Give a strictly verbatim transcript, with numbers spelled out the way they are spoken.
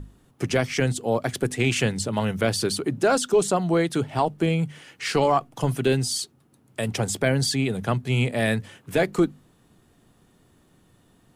projections or expectations among investors. So it does go some way to helping shore up confidence and transparency in the company, and that could